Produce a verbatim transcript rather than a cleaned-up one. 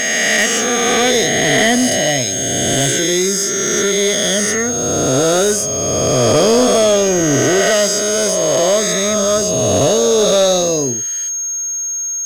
And yesterday's trivia answer was Ho-Ho. Who guessed this dog's name was Ho-Ho?